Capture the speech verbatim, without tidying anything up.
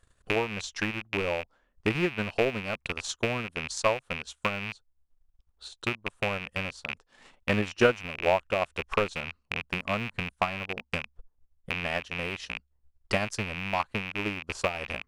poor mistreated Will, that he had been holding up to the scorn of himself and his friends, stood before him innocent, and his judgment walked off to prison with the unconfinable imp, imagination, dancing in mocking glee beside him.